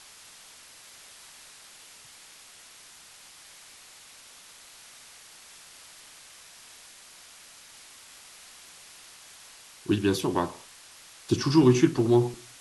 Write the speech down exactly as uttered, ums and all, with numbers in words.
Oui, bien sûr, bah, c'est toujours utile pour moi.